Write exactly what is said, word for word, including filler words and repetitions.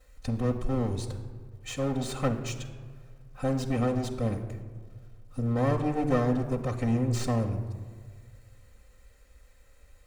Timber paused, shoulders hunched, hands behind his back, and mildly regarded the buccaneer in silence.